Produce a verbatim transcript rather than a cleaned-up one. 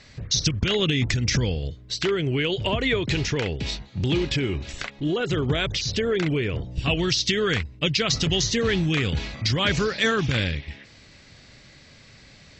stability control, steering wheel audio controls, Bluetooth, leather-wrapped steering wheel, power steering, adjustable steering wheel, driver airbag.